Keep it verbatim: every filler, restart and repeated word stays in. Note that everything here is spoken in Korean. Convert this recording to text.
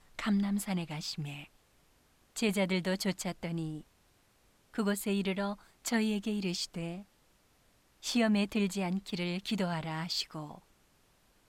감람산에 가시매 제자들도 쫓았더니 그곳에 이르러 저희에게 이르시되 시험에 들지 않기를 기도하라 하시고